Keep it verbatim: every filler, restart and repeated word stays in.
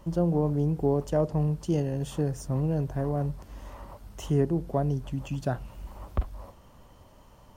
中华民国交通界人士，曾任台湾铁路管理局局长。